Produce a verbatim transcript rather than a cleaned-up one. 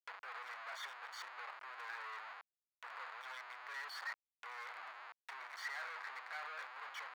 después de la invasión del seis de octubre del dos mil veintitrés, eh, que se ha reflejado en muchos